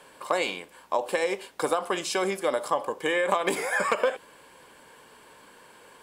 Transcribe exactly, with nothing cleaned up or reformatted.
clean, okay? Because I'm pretty sure he's going to come prepared, honey.